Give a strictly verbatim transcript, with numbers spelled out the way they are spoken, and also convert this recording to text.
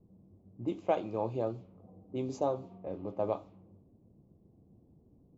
Deep Fried Ngoh Hiang Dim Sum and Murtabak